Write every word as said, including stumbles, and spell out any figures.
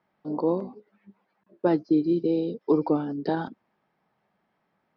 ngo bagirire u Rwanda